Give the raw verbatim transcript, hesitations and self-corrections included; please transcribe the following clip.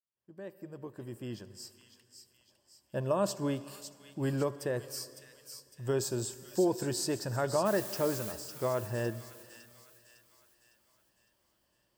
We're back in the book of Ephesians. And last week we looked at verses four through six and how God had chosen us. God had